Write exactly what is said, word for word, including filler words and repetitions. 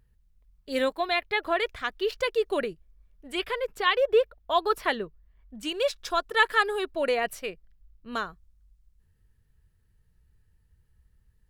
এরকম একটা ঘরে থাকিসটা কী করে যেখানে চারিদিক অগোছালো, জিনিস ছত্রাখান হয়ে পড়ে আছে? মা